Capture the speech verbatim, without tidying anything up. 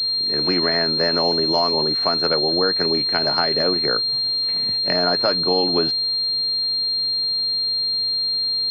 And we ran then only long-only funds. I thought, well, where can we kind of hide out here? And I thought gold was